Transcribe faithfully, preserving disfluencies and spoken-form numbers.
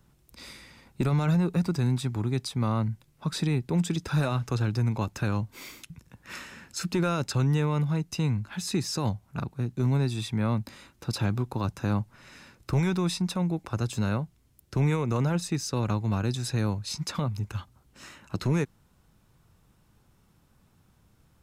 이런 말 해도, 해도 되는지 모르겠지만 확실히 똥줄이 타야 더 잘 되는 것 같아요. 숲디가 전예원 화이팅 할 수 있어 라고 응원해 주시면 더 잘 볼 것 같아요. 동요도 신청곡 받아주나요? 동요 넌 할 수 있어 라고 말해주세요. 신청합니다. 아, 동요